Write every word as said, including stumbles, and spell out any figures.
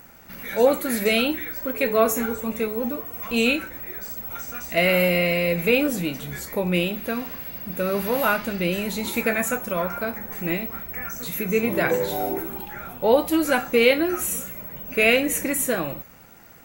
Outros vêm porque gostam do conteúdo e é, veem os vídeos, comentam. Então eu vou lá também, a gente fica nessa troca, né, de fidelidade. Outros apenas querem inscrição.